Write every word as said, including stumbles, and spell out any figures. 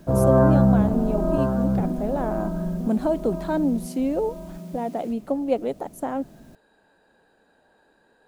Nhưng mà nhiều khi cũng cảm thấy là mình hơi tủi thân một xíu, là tại vì công việc đấy tại sao